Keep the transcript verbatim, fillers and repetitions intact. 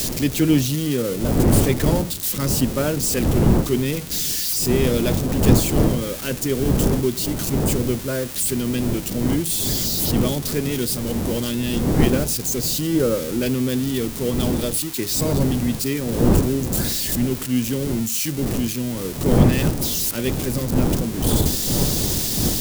L'étiologie euh, la plus fréquente, principale, celle que l'on connaît, c'est euh, la complication euh, athérothrombotique, rupture de plaque, phénomène de thrombus, qui va entraîner le syndrome coronarien aigu. Et là, cette fois-ci, euh, l'anomalie euh, coronarographique est sans ambiguïté. On retrouve une occlusion ou une subocclusion euh, coronaire avec présence d'un thrombus.